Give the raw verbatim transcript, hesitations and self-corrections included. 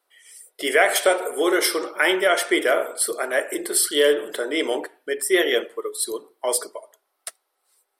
Die Werkstatt wurde schon ein Jahr später zu einer industriellen Unternehmung mit Serienproduktion ausgebaut.